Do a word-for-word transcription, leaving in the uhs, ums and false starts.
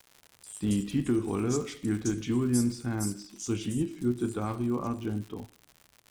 Die Titelrolle spielte Julian Sands, Regie führte Dario Argento.